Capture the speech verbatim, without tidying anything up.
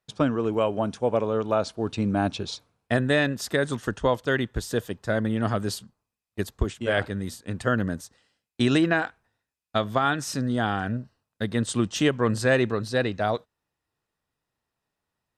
He's playing really well. Won twelve out of their last fourteen matches. And then scheduled for twelve thirty Pacific time, and you know how this gets pushed yeah. back in these in tournaments. Elena Avancignan against Lucia Bronzetti. Bronzetti,